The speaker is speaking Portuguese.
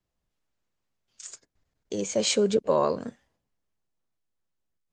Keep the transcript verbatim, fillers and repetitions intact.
Esse é show de bola.